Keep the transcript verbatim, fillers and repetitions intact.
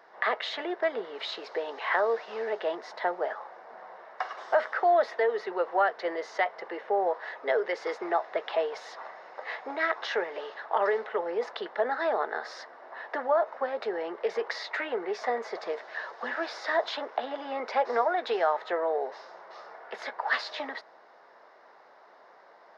actually believes she's being held here against her will. Of course, those who have worked in this sector before know this is not the case. Naturally, our employers keep an eye on us. The work we're doing is extremely sensitive. We're researching alien technology, after all. It's a question of...